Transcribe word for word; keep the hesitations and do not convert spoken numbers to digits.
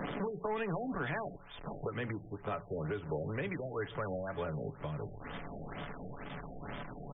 Well, phoning home, perhaps. But maybe it's not so invisible. Maybe that would explain why Apple hasn't responded.